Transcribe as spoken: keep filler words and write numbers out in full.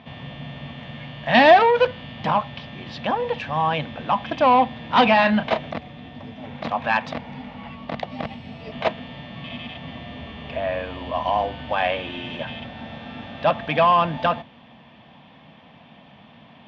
Oh, the duck is going to try and block the door again. Stop that. Go away. Duck, be gone, duck.